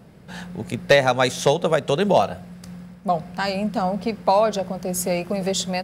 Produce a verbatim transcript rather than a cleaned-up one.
O que terra mais solta vai todo embora. Bom, tá aí então o que pode acontecer aí com o investimento